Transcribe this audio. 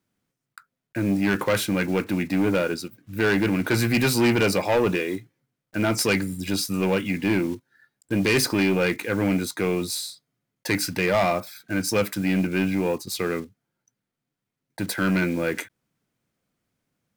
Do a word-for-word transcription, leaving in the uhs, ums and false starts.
and your question, like, what do we do with that, is a very good one. Because if you just leave it as a holiday, and that's like just the what you do, then basically like everyone just goes, takes a day off, and it's left to the individual to sort of determine like